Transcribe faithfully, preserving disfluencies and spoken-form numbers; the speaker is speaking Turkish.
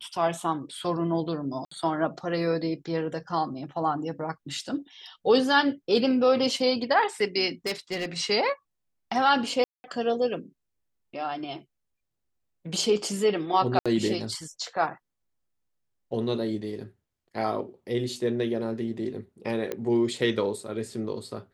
tutarsam sorun olur mu? Sonra parayı ödeyip bir yarıda kalmayayım falan diye bırakmıştım. O yüzden elim böyle şeye giderse bir deftere bir şeye hemen bir şey karalarım. Yani bir şey çizerim. Onda Muhakkak da bir iyi şey değilim. çiz çıkar. Onda da iyi değilim. Ya el işlerinde genelde iyi değilim. Yani bu şey de olsa, resim de olsa.